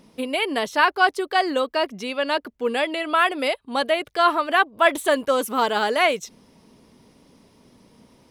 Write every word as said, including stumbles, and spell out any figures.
पहिने नशा कऽ चुकल लोकक जीवनक पुनर्निर्माणमे मदति कऽ हमरा बड्ड सन्तोष भऽ रहल अछि।